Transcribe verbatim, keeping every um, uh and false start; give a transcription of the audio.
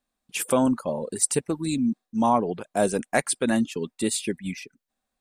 Each phone call is typically modeled as an exponential distribution.